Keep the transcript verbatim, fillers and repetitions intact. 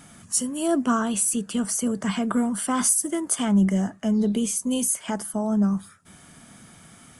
The nearby city of Ceuta had grown faster than Taniga, and the business had fallen off.